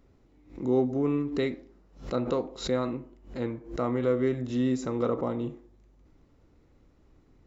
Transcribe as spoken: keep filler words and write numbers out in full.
Goh Boon Teck, Tan Tock San and Thamizhavel G Sarangapani